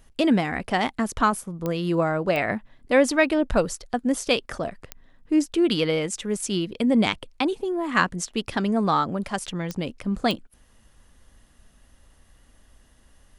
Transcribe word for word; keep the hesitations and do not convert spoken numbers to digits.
In America, as possibly you are aware, there is a regular post of mistake clerk, whose duty it is to receive in the neck anything that happens to be coming along when customers make complaints.